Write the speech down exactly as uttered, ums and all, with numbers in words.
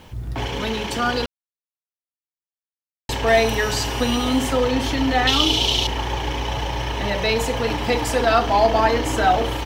When you turn it, spray your cleaning solution down, and it basically picks it up all by itself.